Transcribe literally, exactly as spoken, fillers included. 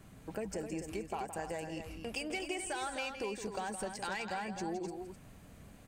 जल्दी उसके पास आ जाएगी। किंजल के सामने तोशु का सच आएगा जो